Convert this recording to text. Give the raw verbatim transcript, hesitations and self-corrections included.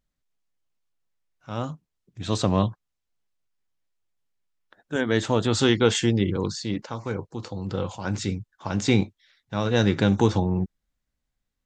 啊，你说什么？对，没错，就是一个虚拟游戏，它会有不同的环境环境，然后让你跟不同